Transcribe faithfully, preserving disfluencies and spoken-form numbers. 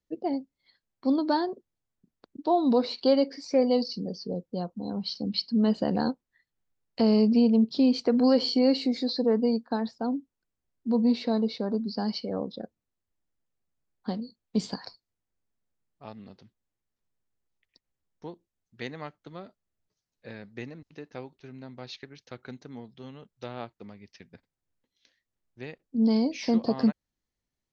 Bir de bunu ben bomboş gereksiz şeyler için de sürekli yapmaya başlamıştım. Mesela e, diyelim ki işte bulaşığı şu şu sürede yıkarsam bugün şöyle şöyle güzel şey olacak. Hani misal. Anladım. Bu benim aklıma e, benim de tavuk dürümden başka bir takıntım olduğunu daha aklıma getirdi. Ve Ne? Senin şu takın ana